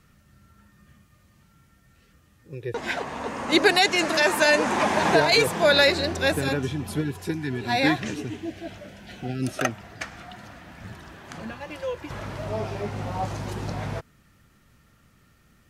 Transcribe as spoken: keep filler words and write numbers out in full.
Ich bin nicht interessant. Der Eisboller ist interessant. Der hat bestimmt zwölf Zentimeter. Ah, ja. Wahnsinn. Und dann hat ich noch ein bisschen.